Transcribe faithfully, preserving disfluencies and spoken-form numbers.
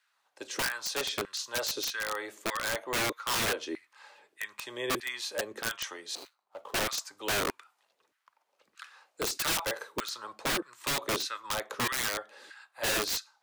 the transitions necessary for agroecology in communities and countries across the globe. This topic was an important focus of my career as